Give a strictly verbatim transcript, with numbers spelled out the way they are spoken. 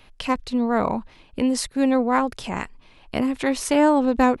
Captain Rowe, in the schooner Wildcat, and after a sail of about